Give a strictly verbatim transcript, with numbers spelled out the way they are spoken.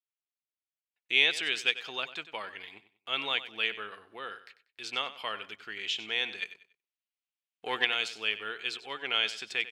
The answer is that collective bargaining, unlike labor or work, is not part of the creation mandate. Organized labor is organized to take